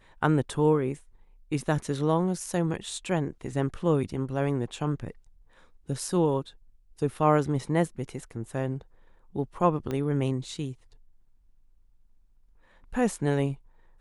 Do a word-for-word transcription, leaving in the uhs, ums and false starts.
and the Tories is that as long as so much strength is employed in blowing the trumpet, the sword, so far as Miss Nesbit is concerned, will probably remain sheathed. Personally,